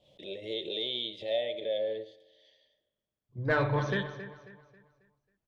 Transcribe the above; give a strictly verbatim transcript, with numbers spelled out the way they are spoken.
leis, regras. Não, com certeza.